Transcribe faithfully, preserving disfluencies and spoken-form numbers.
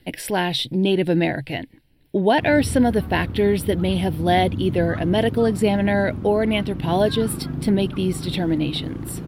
slash Native American. What are some of the factors that may have led either a medical examiner or an anthropologist to make these determinations?